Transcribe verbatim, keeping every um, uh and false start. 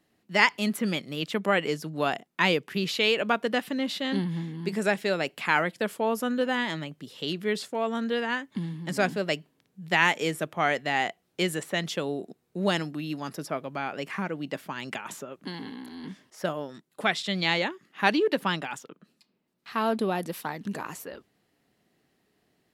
that intimate nature part is what I appreciate about the definition, mm-hmm. because I feel like character falls under that and like behaviors fall under that. Mm-hmm. And so I feel like that is a part that is essential when we want to talk about like how do we define gossip. Mm. So question, Yaya, how do you define gossip? How do I define gossip?